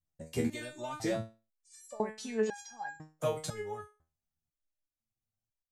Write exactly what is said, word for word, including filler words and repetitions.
Can you get it locked in? For a period of time. Oh, tell me more.